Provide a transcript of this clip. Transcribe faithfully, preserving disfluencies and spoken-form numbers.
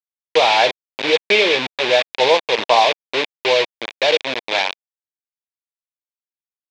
slide, we appear in that colloquial about which was the betting round.